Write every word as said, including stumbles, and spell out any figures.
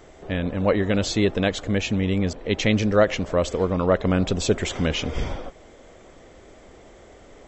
And, and what you're going to see at the next commission meeting is a change in direction for us that we're going to recommend to the Citrus Commission.